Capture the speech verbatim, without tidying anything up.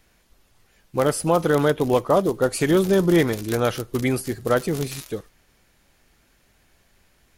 Мы рассматриваем эту блокаду как серьезное бремя для наших кубинских братьев и сестер.